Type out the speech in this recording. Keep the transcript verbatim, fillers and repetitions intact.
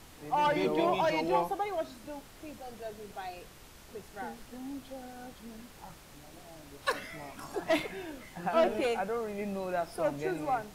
Oh, you do? Oh, you do? Somebody wants to do Please Don't Judge Me by Chris Brown. Don't judge me. Okay. I don't really know that song. So choose anyway. one.